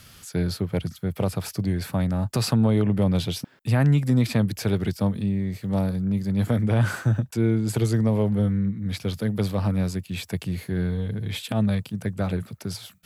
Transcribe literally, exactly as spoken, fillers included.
super, praca w studiu jest fajna. To są moje ulubione rzeczy. Ja nigdy nie chciałem być celebrytą i chyba nigdy nie będę. Zrezygnowałbym, myślę, że tak bez wahania z jakichś takich ścianek i tak dalej, bo to jest